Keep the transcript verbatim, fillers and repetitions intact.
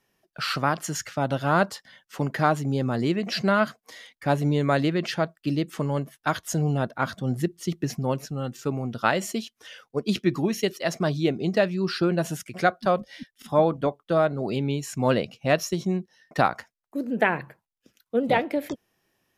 Schwarzes Quadrat von Kasimir Malevich nach. Kasimir Malevich hat gelebt von achtzehnhundertachtundsiebzig bis neunzehnhundertfünfunddreißig. Und ich begrüße jetzt erstmal hier im Interview, schön, dass es geklappt hat, Frau Doktor Noemi Smolek. Herzlichen Tag. Guten Tag und danke ja. für